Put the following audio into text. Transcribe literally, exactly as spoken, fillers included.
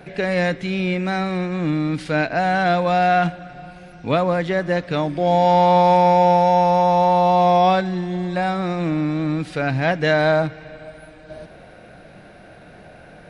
يتيما فآوى ووجدك ضالا فهدى